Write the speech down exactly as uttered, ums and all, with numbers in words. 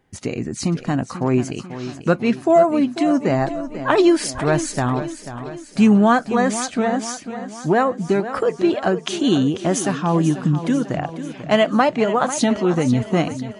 days. It seems kind of crazy. But before we do that, are you stressed out? Do you want less stress? Well, there could be a key as to how you can do that. And it might be a lot simpler than you think.